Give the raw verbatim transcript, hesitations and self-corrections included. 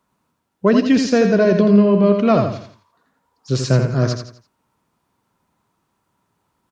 "Why did you say that I don't know about love?" the Sun asked.